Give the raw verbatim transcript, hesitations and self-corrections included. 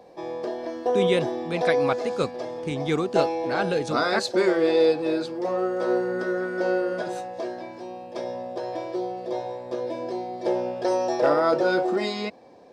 Tuy nhiên, bên cạnh mặt tích cực thì nhiều đối tượng đã lợi dụng các